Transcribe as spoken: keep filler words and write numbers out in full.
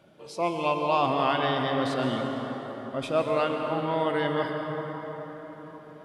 صلى الله عليه وسلم. وشر الأمور محدثاتها